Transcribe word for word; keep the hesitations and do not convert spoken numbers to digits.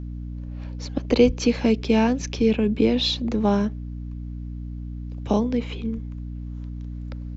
смотреть тихоокеанский рубеж два полный фильм